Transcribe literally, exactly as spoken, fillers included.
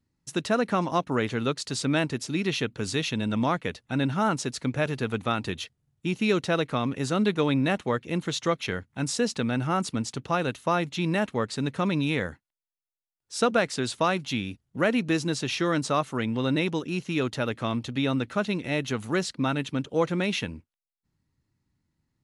The telecom operator looks to cement its leadership position in the market and enhance its competitive advantage. Ethio Telecom is undergoing network infrastructure and system enhancements to pilot five G networks in the coming year. Subexa's five G Ready business assurance offering will enable Ethio Telecom to be on the cutting edge of risk management automation.